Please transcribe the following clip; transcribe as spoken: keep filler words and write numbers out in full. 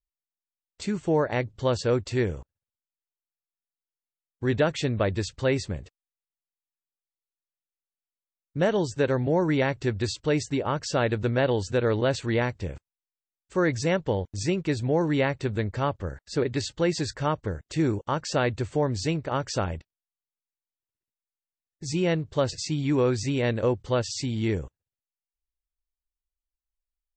two four A G plus O two. Reduction by displacement. Metals that are more reactive displace the oxide of the metals that are less reactive. For example, zinc is more reactive than copper, so it displaces copper oxide to form zinc oxide. Zn plus C u O Z n O plus C u.